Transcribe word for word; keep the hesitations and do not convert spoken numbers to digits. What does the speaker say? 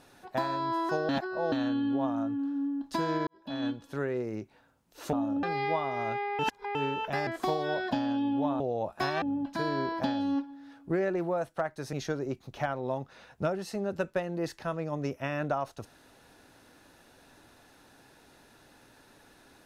and four, and one, two, and three, four, and one, two, and four, and one, four, and two, and really worth practicing, sure that you can count along, noticing that the bend is coming on the and after.